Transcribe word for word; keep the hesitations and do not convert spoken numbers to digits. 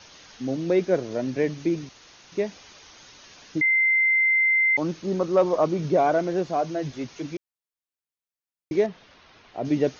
मुंबई का run rate भी क्या उनकी मतलब अभी ग्यारह में से सात मैच जीत चुकी, ठीक है। अभी जब